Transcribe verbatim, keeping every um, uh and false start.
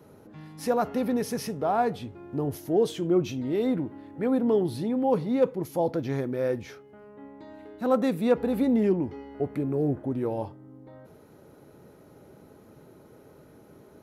Se ela teve necessidade, não fosse o meu dinheiro, meu irmãozinho morria por falta de remédio. Ela devia preveni-lo, opinou o Curió.